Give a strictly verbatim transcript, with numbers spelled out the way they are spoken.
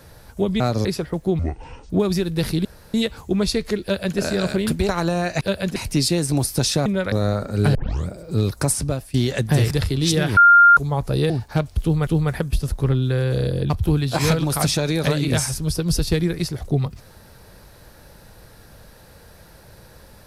وبين رئيس الحكومة ووزير الداخلية ومشاكل أنتسية أخرين كبير على احتجاز مستشار القصبة في الداخلية ومعطيات هبطوه ما ما نحبش تذكر هبطوه للجيال أحد مستشاري الرئيس مستشاري رئيس الحكومة